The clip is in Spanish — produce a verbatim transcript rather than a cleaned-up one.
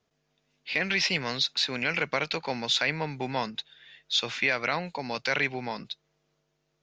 Henry Simmons se unió al reparto como Simon Beaumont, Sophia Brown como Terry Beaumont.